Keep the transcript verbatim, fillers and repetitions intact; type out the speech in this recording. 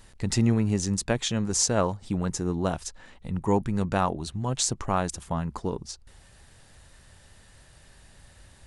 Continuing his inspection of the cell, he went to the left, and groping about was much surprised to find clothes.